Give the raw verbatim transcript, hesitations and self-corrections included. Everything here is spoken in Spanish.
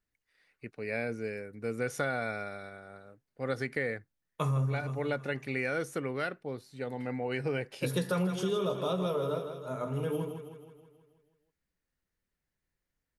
Y pues ya desde, desde esa, por así que, Ajá, por la, por la ajá. tranquilidad de este lugar, pues yo no me he movido de Es que aquí. está muy chido La Paz, la verdad. A, a mí me gusta.